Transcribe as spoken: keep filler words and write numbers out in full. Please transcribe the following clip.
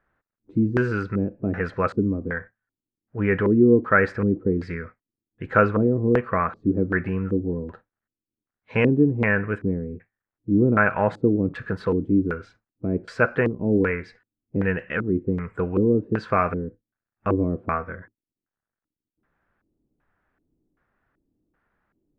Jesus is met by his Blessed Mother. We adore you, O Christ, and we praise you, because by your holy cross you have redeemed the world. Hand in hand with Mary, you and I also want to console Jesus by accepting always and in everything the will of his Father, of our Father.